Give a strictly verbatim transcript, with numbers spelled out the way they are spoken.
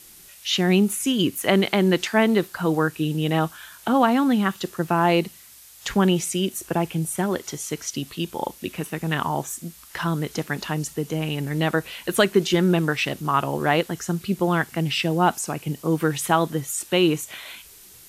sharing seats and, and the trend of co-working, you know, oh, I only have to provide twenty seats, but I can sell it to sixty people because they're going to all come at different times of the day. And they're never, it's like the gym membership model, right? Like some people aren't going to show up, so I can oversell this space.